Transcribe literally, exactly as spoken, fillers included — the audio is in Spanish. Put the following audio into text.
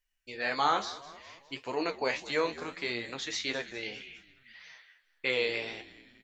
y demás, y por una cuestión, creo que no sé si era de, eh,